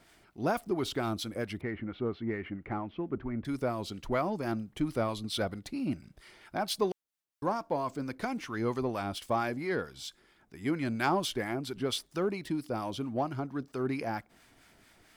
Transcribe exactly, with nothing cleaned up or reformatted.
left the Wisconsin Education Association Council between two thousand twelve and two thousand seventeen. That's the drop-off in the country over the last five years. The union now stands at just thirty-two thousand one hundred thirty active